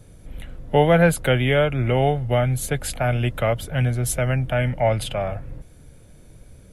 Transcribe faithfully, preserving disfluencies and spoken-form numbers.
Over his career, Lowe won six Stanley Cups and is a seven-time All-Star.